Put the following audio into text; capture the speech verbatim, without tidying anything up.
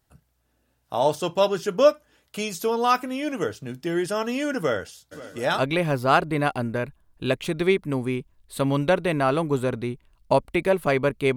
I also publish a book, Keys to Unlocking the Universe, New Theories on the Universe. Yeah. ਅਗਲੇ ਹਜ਼ਾਰ ਦਿਨਾਂ ਅੰਦਰ ਲਕਸ਼ਦ੍ਵੀਪ ਨੂੰ ਵੀ ਸਮੁੰਦਰ ਦੇ ਨਾਲੋਂ ਗੁਜ਼ਰਦੀ ਆਪਟੀਕਲ ਫਾਈਬਰ ਕੇਬਲ